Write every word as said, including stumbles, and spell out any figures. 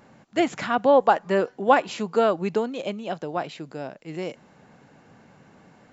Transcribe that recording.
That's carbo, but the white sugar, we don't need any of the white sugar, is it?